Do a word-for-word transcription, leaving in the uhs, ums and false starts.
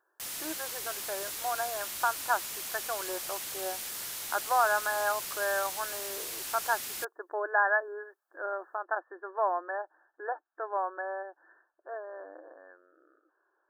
Det är precis som du säger. Mona är en fantastisk personlighet och eh, att vara med och eh, hon är fantastiskt duktig på att lära ut. Eh, fantastiskt att vara med. Lätt att vara med. Eh,